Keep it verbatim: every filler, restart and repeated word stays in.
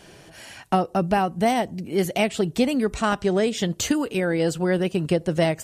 uh, about that is actually getting your population to areas where they can get the vaccine.